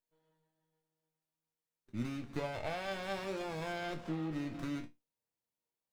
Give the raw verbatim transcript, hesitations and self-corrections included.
تلك آيات الكتاب